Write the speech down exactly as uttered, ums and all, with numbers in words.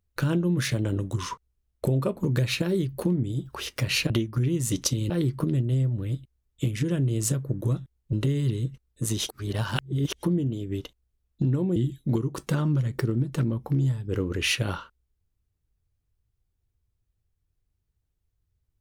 kandi omushana nigujwa. Konka kuruga shaaha ikumi kuhika shaaha digurizi kyenda ikumi n'emwe enjura neeza kugwa ndeere zihwire aha ikumi n'ibiri. N'omuri gurikutambura kilomita makumi abiri buri shaaha.